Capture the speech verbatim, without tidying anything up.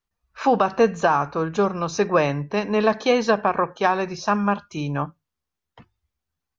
Fu battezzato il giorno seguente nella chiesa parrocchiale di San Martino.